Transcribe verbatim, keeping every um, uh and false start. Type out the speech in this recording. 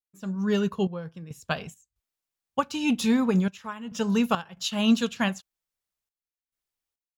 some really cool work in this space. What do you do when you're trying to deliver a change or transformation